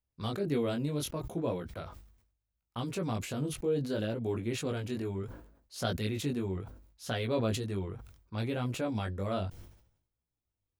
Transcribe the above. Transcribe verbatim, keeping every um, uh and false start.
म्हाका देवळांनी वचपाक खूब आवडटा. आमच्या म्हापशांतूच पळयत जाल्यार बोडगेश्वराचें देवूळ, सांतेरीचें देवूळ, साईबाबाचें देवूळ, मागीर आमच्या म्हाड्डोळा